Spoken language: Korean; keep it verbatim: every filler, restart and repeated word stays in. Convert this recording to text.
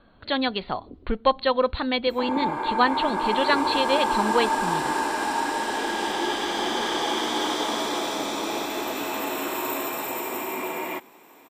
전역에서 불법적으로 판매되고 있는 기관총 개조 장치에 대해 경고했습니다.